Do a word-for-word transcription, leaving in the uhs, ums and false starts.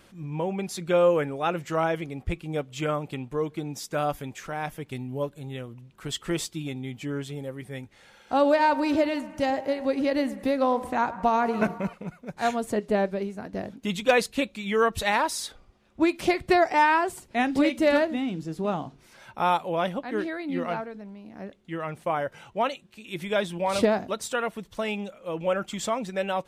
moments ago, and a lot of driving and picking up junk and broken stuff and traffic and, and you know, Chris Christie in New Jersey and everything. Oh, yeah, we hit his de- we hit his big old fat body. I almost said dead, but he's not dead. Did you guys kick Europe's ass? We kicked their ass. And we take did. names as well. Uh, well, I hope I'm you're, hearing you're you louder on, than me. I, you're on fire. Why don't, if you guys want to, let's start off with playing uh, one or two songs, and then I'll